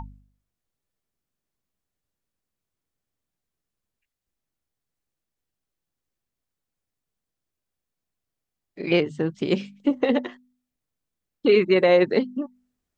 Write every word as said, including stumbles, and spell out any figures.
Eso sí. Sí, sí era ese.